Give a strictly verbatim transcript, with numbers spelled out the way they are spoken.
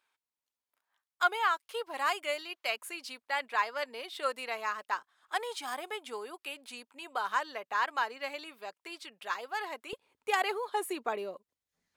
અમે આખી ભરાઈ ગયેલી ટેક્સી જીપના ડ્રાઈવરને શોધી રહ્યા હતા અને જ્યારે મેં જોયું કે જીપની બહાર લટાર મારી રહેલી વ્યક્તિ જ ડ્રાઈવર હતી, ત્યારે હું હસી પડ્યો.